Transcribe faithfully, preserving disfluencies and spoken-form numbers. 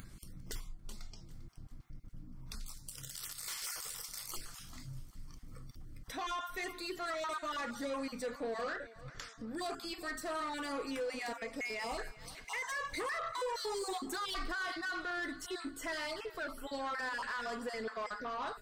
Top fifty for Ottawa, Joey Daccord. Rookie for Toronto, Ilya Mikheyev. And a purple die cut numbered two ten for Florida, Alexander Barkov.